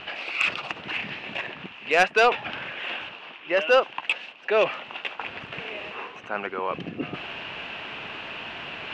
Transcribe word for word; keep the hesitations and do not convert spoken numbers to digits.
Gassed up? Gassed up? Let's go. It's time to go up.